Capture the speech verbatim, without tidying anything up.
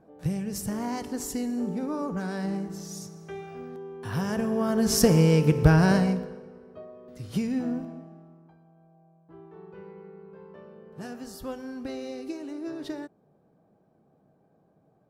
There is sadness in your eyes. I don't wanna say goodbye to you. Love is one big illusion.